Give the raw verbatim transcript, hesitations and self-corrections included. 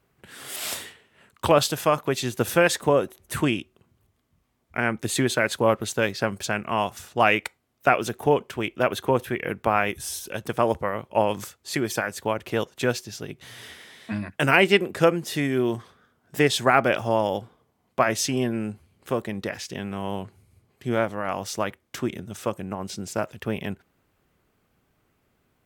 Clusterfuck, which is the first quote tweet. Um, the Suicide Squad was thirty-seven percent off. Like, that was a quote tweet. That was quote tweeted by a developer of Suicide Squad Kill the Justice League. Mm. And I didn't come to this rabbit hole by seeing fucking Destin or whoever else like tweeting the fucking nonsense that they're tweeting.